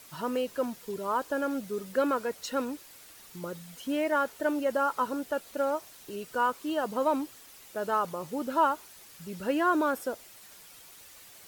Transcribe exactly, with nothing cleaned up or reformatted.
अहमेकं पुरातनं दुर्गम् अगच्छम्। मध्ये रात्रं यदा अहं तत्र एकाकी अभवम् तदा बहुधा बिभयामास।